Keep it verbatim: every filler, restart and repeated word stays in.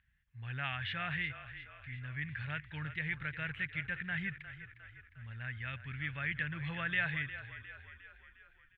मला आशा आहे की नवीन घरात कोणत्याही प्रकारचे कीटक नाहीत. मला यापूर्वी वाईट अनुभव आले आहेत.